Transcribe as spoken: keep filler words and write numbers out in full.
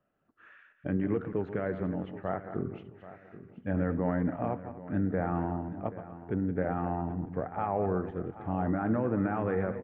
And you look at those guys on those tractors, and they're going up and down, up and down for hours at a time. And I know that now they have